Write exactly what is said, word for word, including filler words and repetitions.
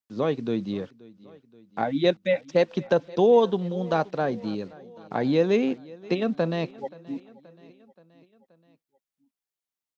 Olha que doideira. Aí ele percebe que tá todo mundo atrás dele. Aí ele tenta, né?